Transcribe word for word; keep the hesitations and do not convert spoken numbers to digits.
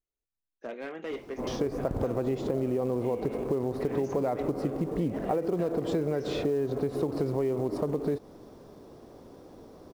trzysta dwadzieścia milionów złotych wpływów z tytułu podatku C T P. Ale trudno to przyznać, że to jest sukces województwa, bo to jest